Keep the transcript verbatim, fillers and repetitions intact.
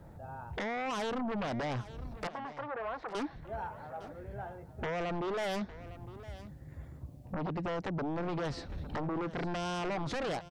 Oh, air belum ada. Tapi listrik udah masuk ya? Ya, alhamdulillah listrik. Oh, alhamdulillah ya. Oh, jadi ternyata bener nih guys. Yang dulu pernah longsor ya?